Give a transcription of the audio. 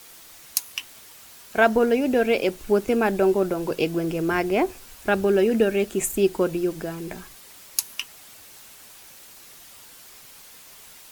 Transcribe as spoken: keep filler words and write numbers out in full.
Rabolo yudore e puothe madongo dongo e gwenge mage. Rabolo yudore Kisii kod Uganda.